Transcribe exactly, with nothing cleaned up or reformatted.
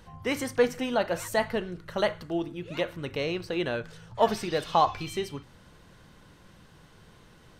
This is basically like a second collectible that you can get from the game. So, you know, obviously there's heart pieces.